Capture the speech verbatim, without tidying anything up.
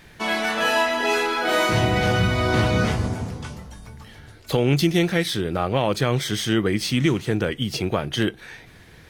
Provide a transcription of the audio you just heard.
从今天开始，南澳将实施为期六天的疫情管制。